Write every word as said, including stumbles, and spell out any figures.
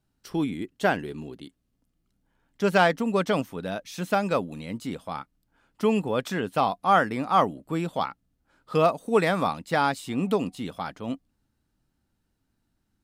出于战略目的。这在中国政府的十三个五年计划、中国制造二零二五规划和互联网加行动计划中